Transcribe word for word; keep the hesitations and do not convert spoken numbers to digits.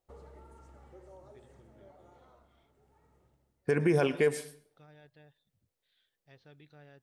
फिर भी हल्के कहा जाता है, ऐसा भी कहा जाता है